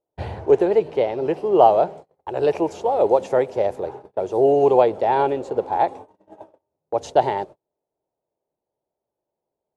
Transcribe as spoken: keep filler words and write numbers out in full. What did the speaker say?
We'll do it again, a little lower and a little slower. Watch very carefully. It goes all the way down into the pack. Watch the hand.